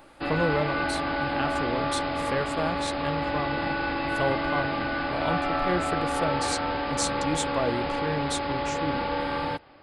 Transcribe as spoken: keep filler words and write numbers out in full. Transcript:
Colonel Reynolds, and afterwards Fairfax and Cromwell, fell upon them, while unprepared for defense and seduced by the appearance of a treaty.